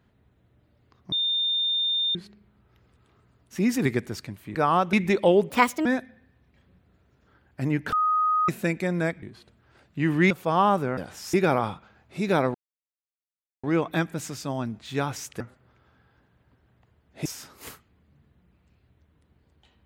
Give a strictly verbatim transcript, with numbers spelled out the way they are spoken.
It's easy to get this confused. God, read the Old Testament, and you be thinking that you read the Father. Yes. He got a he got a real emphasis on justice. He's,